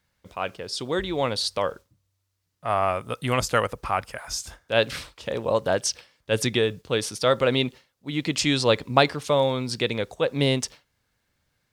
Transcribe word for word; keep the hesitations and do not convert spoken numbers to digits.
podcast. So where do you want to start? Uh, you want to start with a podcast. That okay? Well, that's that's a good place to start. But I mean, you could choose like microphones, getting equipment.